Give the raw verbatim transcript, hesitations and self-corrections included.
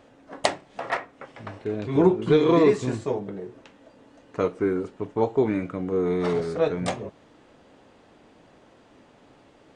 В руки бери часов, блядь. Так, ты с подполковником бы...